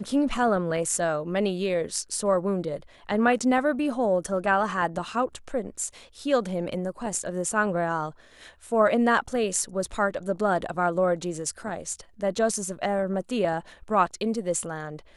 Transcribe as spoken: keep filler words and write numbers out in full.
King Pellam lay so many years, sore wounded, and might never be whole till Galahad the Haut Prince healed him in the quest of the Sangreal, for in that place was part of the blood of our Lord Jesus Christ, that Joseph of Arimathea brought into this land,